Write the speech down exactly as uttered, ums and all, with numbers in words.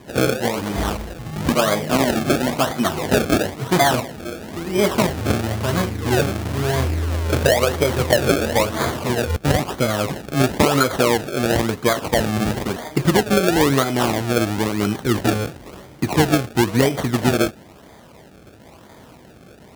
Rồi ông nó bắt mặt sao biết không mà nó rồi cái cái cái cái we find ourselves in a moment like that. If you look at the moon right now, ladies and gentlemen, is the because of the nature of the